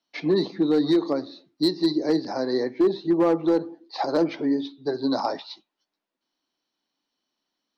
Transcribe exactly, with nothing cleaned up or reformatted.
Шәнызқьҩыла иҟаз иҵегь аизҳара иаҿыз иуаажәлар цҳаражәҳәаҩыс дырзынаҳашьҭит.